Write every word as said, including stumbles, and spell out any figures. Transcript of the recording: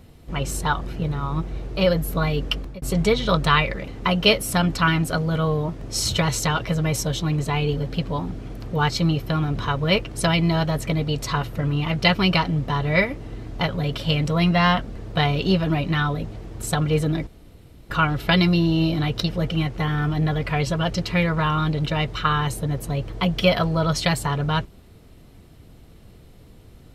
myself, you know. It was like, it's a digital diary. I get sometimes a little stressed out because of my social anxiety with people watching me film in public, so I know that's going to be tough for me. I've definitely gotten better at like handling that, but even right now, like somebody's in their car in front of me and I keep looking at them, another car is about to turn around and drive past, and it's like I get a little stressed out about